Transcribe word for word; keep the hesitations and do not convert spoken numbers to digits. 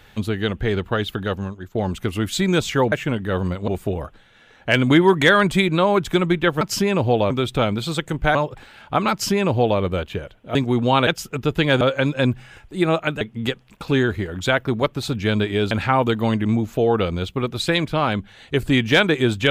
They're going to pay the price for government reforms, because we've seen this show passionate government before. And we were guaranteed, no, it's going to be different. I'm not seeing a whole lot this time. This is a compatible. I'm not seeing a whole lot of that yet. I think we want it. That's the thing. I, and, and, you know, I get clear here exactly what this agenda is and how they're going to move forward on this. But at the same time, if the agenda is just